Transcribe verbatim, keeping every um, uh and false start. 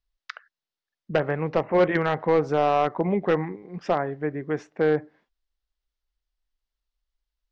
Beh, è venuta fuori una cosa, comunque, mm, sai, vedi queste